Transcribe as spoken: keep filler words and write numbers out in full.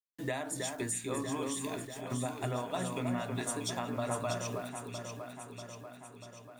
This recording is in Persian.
درسش بسیار رشد کرد و علاقه‌اش به مدرسه چند برابر شد.